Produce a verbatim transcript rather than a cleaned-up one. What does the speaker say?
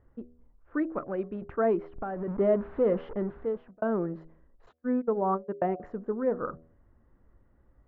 frequently be traced by the dead fish and fish bones strewed along the banks of the river.